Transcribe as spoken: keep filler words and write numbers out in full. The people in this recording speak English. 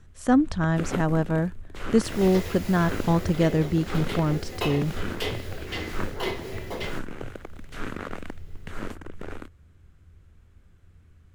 Sometimes, however, this rule could not altogether be conformed to.